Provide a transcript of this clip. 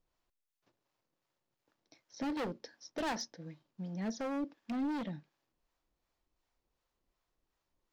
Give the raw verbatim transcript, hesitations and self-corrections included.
Салют, здравствуй, меня зовут Наира.